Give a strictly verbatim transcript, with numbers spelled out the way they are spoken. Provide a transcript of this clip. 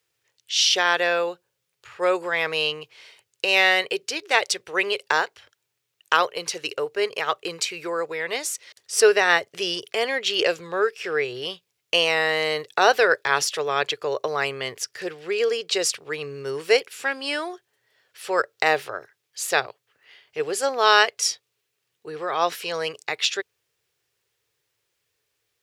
shadow programming. And it did that to bring it up out into the open, out into your awareness, so that the energy of Mercury and other astrological alignments could really just remove it from you forever. So it was a lot. We were all feeling extra